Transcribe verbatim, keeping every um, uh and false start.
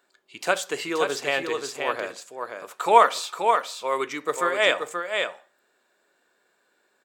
He touched the heel, touched of, his the hand heel of his hand to his forehead. Of course, of course. Or would you prefer or would ale? You prefer ale?